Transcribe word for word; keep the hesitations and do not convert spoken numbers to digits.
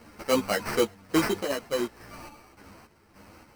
Contact. So basically I say